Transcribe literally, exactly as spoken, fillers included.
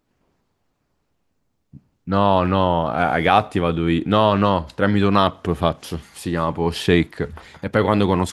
No, no, a- ai gatti vado io. No, no, tramite un'app faccio, si chiama Power Shake. E poi quando conosco